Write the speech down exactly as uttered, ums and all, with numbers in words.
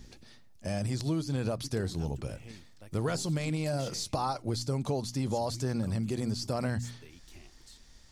and he's losing it upstairs a little bit. The WrestleMania spot with Stone Cold Steve Austin and him getting the stunner,